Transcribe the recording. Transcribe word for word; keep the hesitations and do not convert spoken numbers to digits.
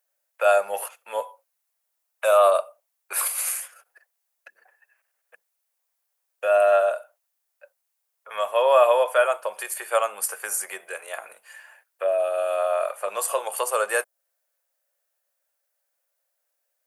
فمخ م... آه. ف ما هو هو فعلا تمطيط فيه فعلا مستفز جدا يعني. ف... فالنسخة المختصرة دي